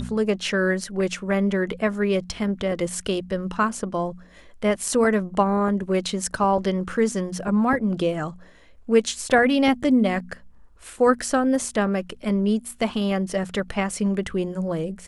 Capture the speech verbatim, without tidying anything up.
ligatures which rendered every attempt at escape impossible, that sort of bond which is called in prisons a martingale, which, starting at the neck, forks on the stomach and meets the hands after passing between the legs.